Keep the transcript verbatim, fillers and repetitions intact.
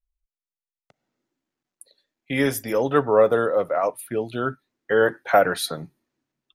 He is the older brother of outfielder Eric Patterson.